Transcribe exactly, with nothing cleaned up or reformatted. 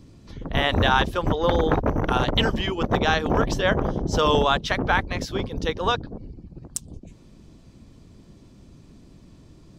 and uh, I filmed a little uh, interview with the guy who works there. So uh, check back next week and take a look.